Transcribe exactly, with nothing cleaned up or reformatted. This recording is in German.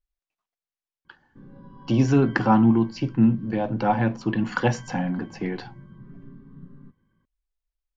Diese Granulozyten werden daher zu den Fresszellen gezählt.